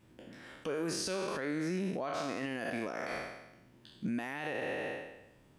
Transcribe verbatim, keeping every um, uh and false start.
But it was so crazy watching the internet be like mad at